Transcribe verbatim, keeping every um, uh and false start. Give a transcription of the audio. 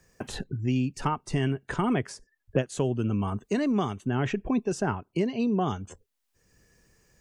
the top ten comics that sold in the month. In a month, now I should point this out, in a month,